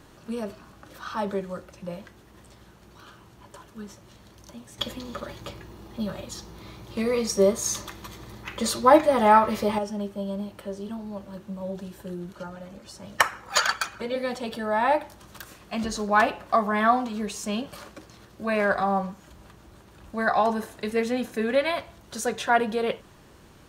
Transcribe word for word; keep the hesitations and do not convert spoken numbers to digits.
We have hybrid work today. Wow, I thought it was Thanksgiving break. Anyways, here is this. Just wipe that out if it has anything in it, because you don't want like moldy food growing in your sink. Then you're going to take your rag and just wipe around your sink where um where all the, if there's any food in it, just like try to get it